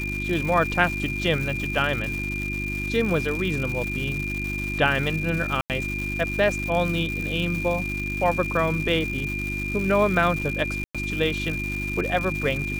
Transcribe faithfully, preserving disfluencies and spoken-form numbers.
She was more attached to Jim than to Diamond. Jim was a reasonable being. Diamond in her eyes, at best only an amiable, overgrown baby, whom no amount of expostulation would ever bring to